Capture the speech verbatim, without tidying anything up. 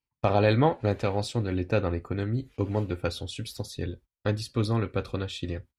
Parallèlement, l'intervention de l'État dans l'économie augmente de façon substantielle, indisposant le patronat chilien.